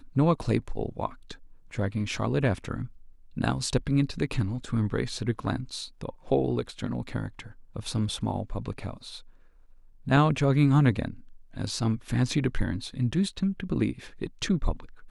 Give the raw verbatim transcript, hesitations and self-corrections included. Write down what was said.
Noah Claypole walked, dragging Charlotte after him, now stepping into the kennel to embrace at a glance the whole external character of some small public house, now jogging on again, as some fancied appearance induced him to believe it too public